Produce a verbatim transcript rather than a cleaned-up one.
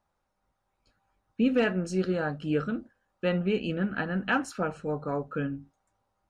Wie werden Sie reagieren, wenn wir Ihnen einen Ernstfall vorgaukeln?